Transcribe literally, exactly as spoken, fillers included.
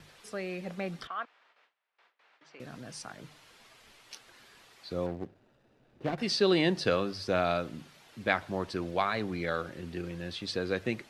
had made comments on this side. So Kathy Ciliento is uh, back more to why we are doing this. She says, I think